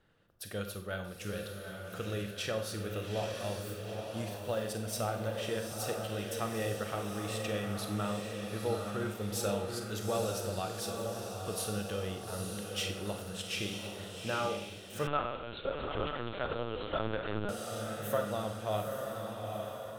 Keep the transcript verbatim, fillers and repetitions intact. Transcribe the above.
to go to Real Madrid could leave Chelsea with a lot of youth players in the side next year, particularly Tammy Abraham, Reece James, Mount, who've all proved themselves, as well as the likes of Hudson-Odoi and Ch- Loftus-Cheek. Now, from that, Frank Lampard